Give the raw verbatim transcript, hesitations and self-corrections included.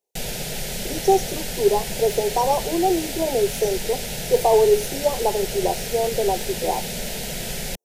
Dicha estructura presentaba un anillo en el centro que favorecía la ventilación del anfiteatro.